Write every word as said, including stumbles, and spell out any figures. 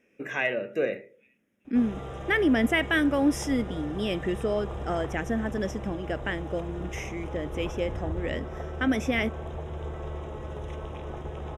开了，对。嗯，那你们在办公室里面，比如说，呃，假设他真的是同一个办公区的这些同仁，他们现在